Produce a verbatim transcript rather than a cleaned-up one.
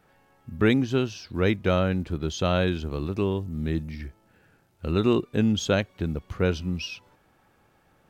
brings us right down to the size of a little midge, a little insect in the presence